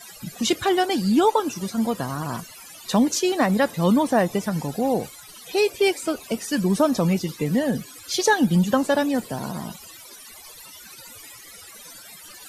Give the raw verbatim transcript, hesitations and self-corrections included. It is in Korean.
구십팔 년에 이억 원 주고 산 거다. 정치인 아니라 변호사 할 때 산 거고 케이티엑스 노선 정해질 때는 시장이 민주당 사람이었다.